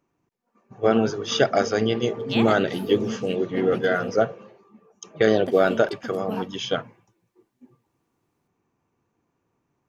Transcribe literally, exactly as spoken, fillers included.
Ubuhanuzi bushya azanye ni uko Imana igiye gufungura ibiganza by'Abanyarwanda ikabaha umugisha.